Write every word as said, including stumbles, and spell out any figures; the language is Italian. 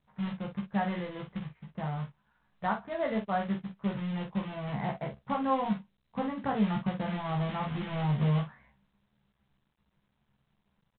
appunto toccare l'elettricità. Davanti a delle cose piccoline come eh, eh, quando, quando impari una cosa nuova, un hobby nuovo,